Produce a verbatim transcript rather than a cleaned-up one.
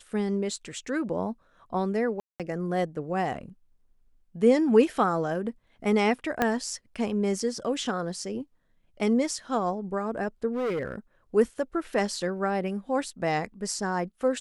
best friend Mister Struble on their wagon led the way. Then we followed, and after us came Missus O'Shaughnessy, and Miss Hull brought up the rear, with the professor riding horseback beside First